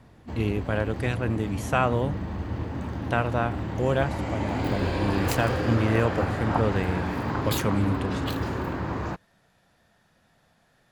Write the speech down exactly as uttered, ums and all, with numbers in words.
Eh, para lo que es renderizado, tarda horas para, para renderizar un video, por ejemplo, de ocho minutos.